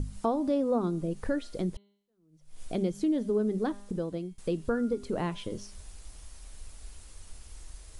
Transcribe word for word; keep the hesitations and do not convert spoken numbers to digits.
All day long they cursed and threw stones, and as soon as the women left the building, they burned it to ashes.